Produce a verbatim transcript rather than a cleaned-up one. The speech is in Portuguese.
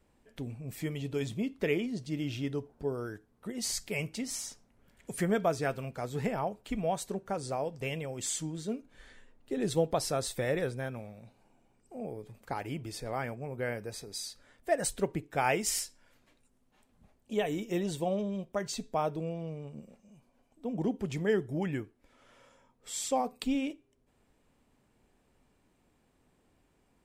um filme de dois mil e três, dirigido por Chris Kentis. O filme é baseado num caso real que mostra um casal, Daniel e Susan, que eles vão passar as férias, né, no, no Caribe, sei lá, em algum lugar dessas férias tropicais. E aí eles vão participar de um, de um grupo de mergulho. Só que